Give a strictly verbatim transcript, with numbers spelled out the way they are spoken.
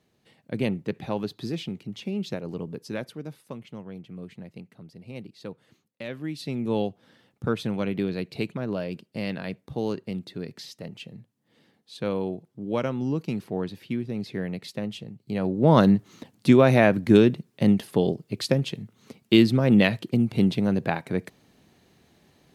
Again, the pelvis position can change that a little bit. So that's where the functional range of motion, I think, comes in handy. So every single person, what I do is I take my leg and I pull it into extension. So what I'm looking for is a few things here in extension. You know, one, do I have good and full extension? Is my neck impinging on the back of the